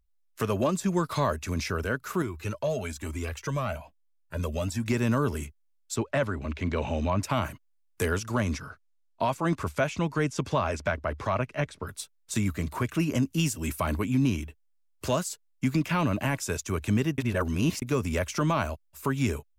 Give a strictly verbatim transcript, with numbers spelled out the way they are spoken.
For the ones who work hard to ensure their crew can always go the extra mile, and the ones who get in early so everyone can go home on time, there's Grainger, offering professional-grade supplies backed by product experts so you can quickly and easily find what you need. Plus, you can count on access to a committed to go the extra mile for you.